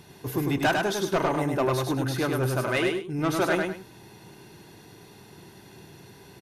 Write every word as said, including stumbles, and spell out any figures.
La profunditat de soterrament de les connexions de servei no sabem